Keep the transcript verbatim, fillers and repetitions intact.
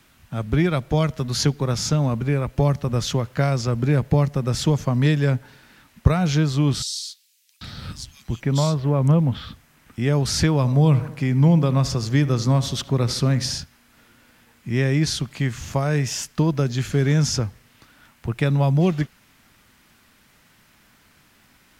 abrir a porta do seu coração, abrir a porta da sua casa, abrir a porta da sua família para Jesus, porque nós o amamos e é o seu amor que inunda nossas vidas, nossos corações, e é isso que faz toda a diferença, porque é no amor de